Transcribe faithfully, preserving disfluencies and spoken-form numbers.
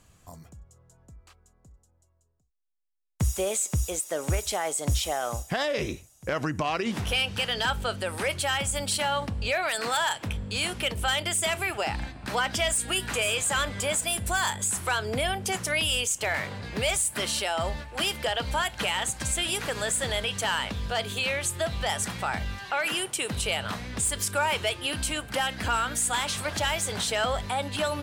Um. This is The Rich Eisen Show. Hey, everybody. Can't get enough of The Rich Eisen Show? You're in luck. You can find us everywhere. Watch us weekdays on Disney Plus from noon to three Eastern. Miss the show? We've got a podcast so you can listen anytime. But here's the best part. Our YouTube channel. Subscribe at youtube.com slash Rich Eisen Show and you'll